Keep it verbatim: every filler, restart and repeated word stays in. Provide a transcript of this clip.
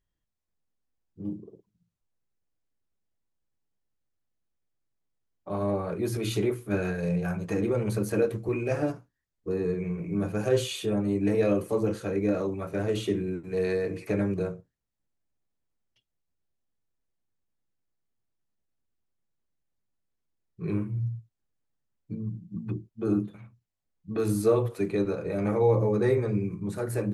اه، يوسف الشريف آه، يعني تقريبا مسلسلاته كلها آه، ما فيهاش يعني اللي هي الألفاظ الخارجة، أو ما فيهاش ال- الكلام ده. مم. ب- ب- بالظبط كده، يعني هو هو دايما مسلسل